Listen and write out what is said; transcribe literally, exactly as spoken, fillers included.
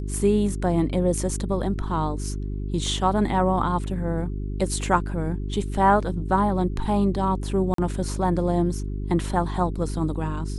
Seized by an irresistible impulse, he shot an arrow after her. It struck her. She felt a violent pain dart through one of her slender limbs and fell helpless on the grass.